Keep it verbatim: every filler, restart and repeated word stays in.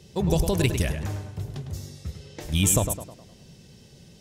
og godt å drikke. Gi sats.